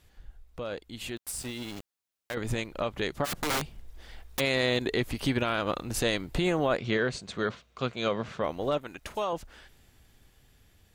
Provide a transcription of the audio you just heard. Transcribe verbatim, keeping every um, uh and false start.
but you should see everything update properly. And if you keep an eye on the same P M light here, since we're clicking over from eleven to twelve,